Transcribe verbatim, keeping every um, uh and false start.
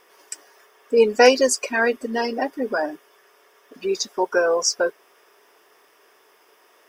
The invaders carried the name everywhere, the beautiful girl spoke